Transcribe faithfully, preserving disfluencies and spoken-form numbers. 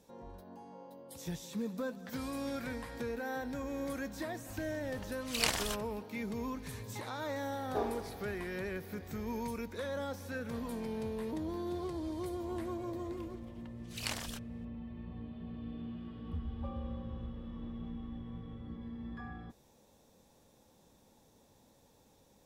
चश्मे बदूर तेरा नूर जैसे जन्नतों की हूर, छाया मुझ पे ये फितूर तेरा सरूर।